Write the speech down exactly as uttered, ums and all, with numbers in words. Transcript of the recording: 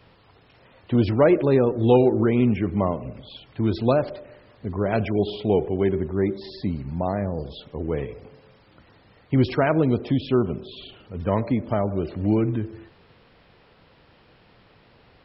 To his right lay a low range of mountains. To his left, a gradual slope away to the great sea, miles away. He was traveling with two servants, a donkey piled with wood